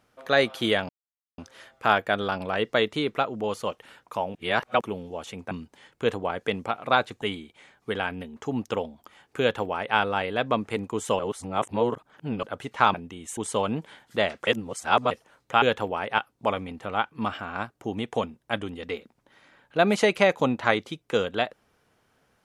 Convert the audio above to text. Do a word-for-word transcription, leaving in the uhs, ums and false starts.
ใกล้เคียงพากันหลั่งไหลไปที่พระอุโบสถของเอียกรุงวอชิงตันเพื่อถวายเป็นพระราชกุฏิเวลาหนึ่งทุ่มตรงเพื่อถวายอาลัยและบำเพ็ญกุศลสงับมุรนอภิธรรมดีกุศลแด่พระมสาบัติพระเพื่อถวายอะปรมินทรมหาภูมิพลอดุลยเดชและไม่ใช่แค่คนไทยที่เกิดและ